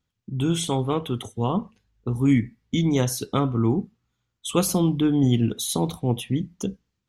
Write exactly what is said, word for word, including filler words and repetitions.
deux cent vingt-trois rue Ignace Humblot, soixante-deux mille cent trente-huit